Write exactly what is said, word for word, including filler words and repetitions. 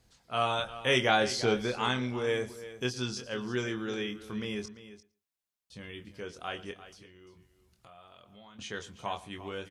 Uh, hey guys, so th I'm with, this is a really, really, for me, it's an opportunity because I get to, uh, one, share some coffee with